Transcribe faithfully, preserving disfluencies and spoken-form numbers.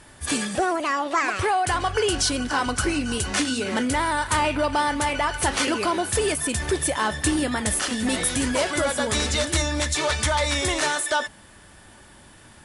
I'm proud I'm a bleaching, come a creamy dear. Man nah hide rub on my doctor clear. Look how my face it pretty, I feel man a steam. Mixed in every zone. D J till me throat dry. Me nah stop.